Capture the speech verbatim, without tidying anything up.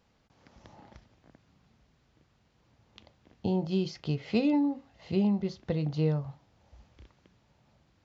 индийский фильм фильм беспредел